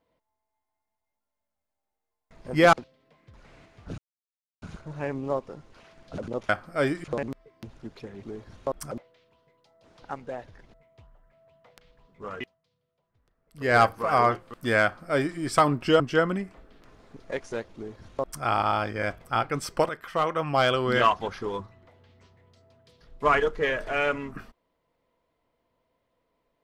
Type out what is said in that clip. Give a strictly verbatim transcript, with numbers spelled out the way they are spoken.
Yeah. I'm not. Uh, I'm not. Yeah, I, U K, please. I'm, I'm back. Right. Yeah. Right, uh, right. Yeah. Uh, you sound Germ Germany. Exactly. Ah, yeah. I can spot a crowd a mile away. Yeah, for sure. Right. Okay. Um.